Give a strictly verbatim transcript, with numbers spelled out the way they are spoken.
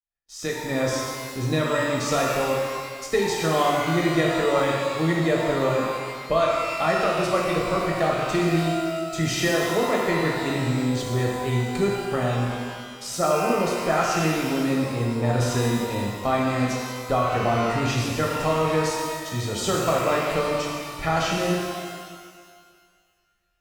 sickness, this never-ending cycle. Stay strong, you're gonna get through it, we're gonna get through it. But I thought this might be the perfect opportunity to share one of my favorite interviews with a good friend, so one of the most fascinating women in medicine and finance, Doctor Bonnie Cruz. She's a dermatologist, she's a certified life coach, passionate